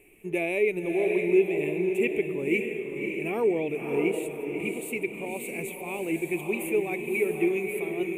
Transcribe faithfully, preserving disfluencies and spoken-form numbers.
Today and in the world we live in, typically, in our world at least, people see the cross as folly because we feel like we are doing fine